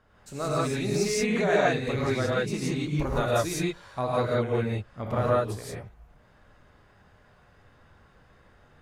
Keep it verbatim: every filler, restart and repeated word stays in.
Нелегальные производители и продавцы алкогольной продукции.